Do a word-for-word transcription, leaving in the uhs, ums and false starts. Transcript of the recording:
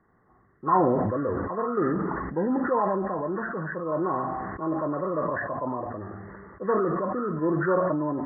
ನಾವು ಬಲ್ಲವು. ಅದರಲ್ಲಿ ಬಹುಮುಖ್ಯವಾದಂಥ ಒಂದಷ್ಟು ಹೆಸರುಗಳನ್ನು ನಾನು ತಮ್ಮೆದುರುಗಡೆ ಪ್ರಸ್ತಾಪ ಮಾಡ್ತೇನೆ. ಇದರಲ್ಲಿ ಕಪಿಲ್ ಗುರ್ಜರ್ ಅನ್ನುವಂಥ